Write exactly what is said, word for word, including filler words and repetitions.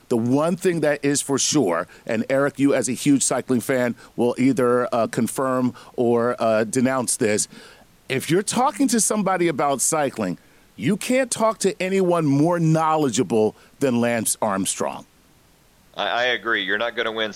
The one thing that is for sure, and Eric, you as a huge cycling fan will either uh, confirm or uh, denounce this, if you're talking to somebody about cycling, you can't talk to anyone more knowledgeable than Lance Armstrong. I, I agree. You're not going to win